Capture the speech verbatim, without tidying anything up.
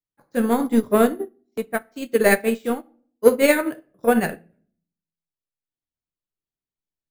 Le département du Rhône fait partie de la région Auvergne-Rhône-Alpes.